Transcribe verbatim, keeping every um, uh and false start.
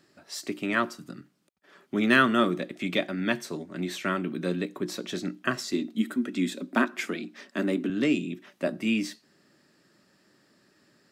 sticking out of them. We now know that if you get a metal and you surround it with a liquid such as an acid, you can produce a battery, and they believe that these